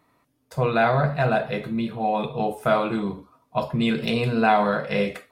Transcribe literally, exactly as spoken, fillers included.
Tá leabhar eile ag Mícheál Ó Foghlú ach níl aon leabhar ag